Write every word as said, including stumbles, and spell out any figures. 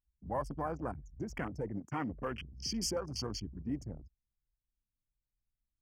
While supplies last. Discount taken at time of purchase. See sales associate for details.